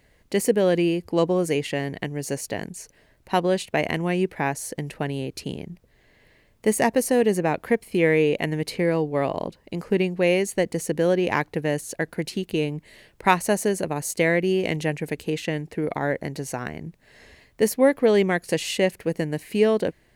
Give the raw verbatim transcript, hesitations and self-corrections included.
Disability, Globalization, and Resistance, published by N Y U Press in twenty eighteen. This episode is about crip theory and the material world, including ways that disability activists are critiquing processes of austerity and gentrification through art and design. This work really marks a shift within the field of